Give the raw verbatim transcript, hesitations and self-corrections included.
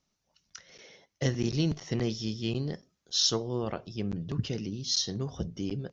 ad ilint tnagiyin sɣur yimeddukkal-is n uxeddim